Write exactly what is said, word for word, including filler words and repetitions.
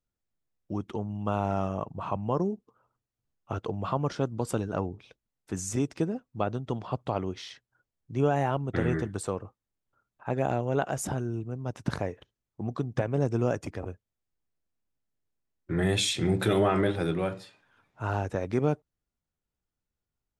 وتقوم آه، محمره. هتقوم محمر شوية بصل الأول في الزيت كده، بعدين تقوم حاطه على الوش. دي بقى يا عم طريقة امم. البصارة. حاجة ولا أسهل مما تتخيل، وممكن تعملها دلوقتي كمان. ماشي، ممكن اقوم اعملها دلوقتي. هتعجبك.